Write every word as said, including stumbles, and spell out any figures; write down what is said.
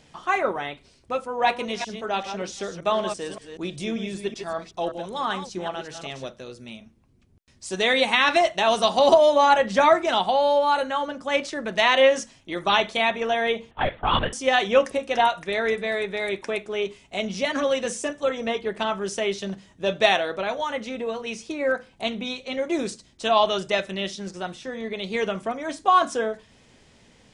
a higher rank, but for recognition, production, or certain bonuses, we do use the term open line, so you want to understand what those mean. So there you have it. That was a whole lot of jargon, a whole lot of nomenclature, but that is your vocabulary. I promise you, you'll pick it up very, very, very quickly. And generally, the simpler you make your conversation, the better. But I wanted you to at least hear and be introduced to all those definitions, because I'm sure you're going to hear them from your sponsor,